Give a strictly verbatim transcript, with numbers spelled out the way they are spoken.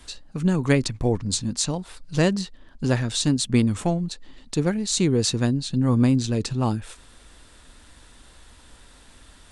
of no great importance in itself, led, as I have since been informed, to very serious events in Romayne's later life.